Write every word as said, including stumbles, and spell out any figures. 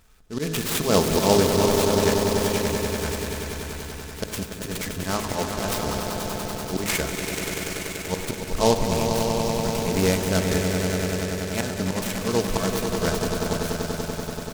The ridge is swelled to all its local subjects of the district now called Castleton, Wisha, local Colpini, Mediac, and the most fertile parts of the rest of the